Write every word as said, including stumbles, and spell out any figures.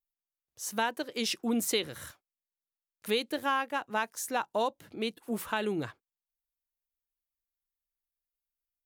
Das Wetter ist unsicher. Die Wetterlagen wechseln ab mit Aufhellungen.